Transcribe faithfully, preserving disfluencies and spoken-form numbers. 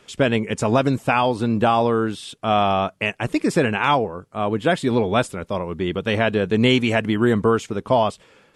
spending, it's eleven thousand dollars, uh, and I think they said an hour, uh, which is actually a little less than I thought it would be, but they had to, the Navy had to be reimbursed for the cost.